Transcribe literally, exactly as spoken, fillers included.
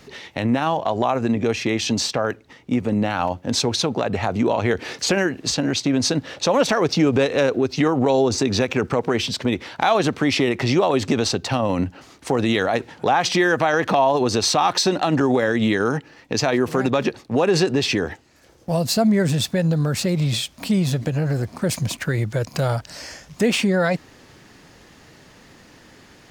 And now a lot of the negotiations start even now. And so we're so glad to have you all here. Senator, Senator Stevenson, so I want to start with you a bit, uh, with your role as the Executive Appropriations Committee. I always appreciate it because you always give us a tone for the year. I, last year, if I recall, it was a socks and underwear year, is how you refer to the budget. What is it this year? Well, some years it's been the Mercedes keys have been under the Christmas tree, but uh, this year I